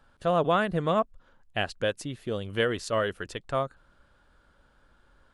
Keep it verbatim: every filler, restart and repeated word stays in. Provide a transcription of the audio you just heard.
"Shall I wind him up?" asked Betsy, feeling very sorry for Tik-Tok.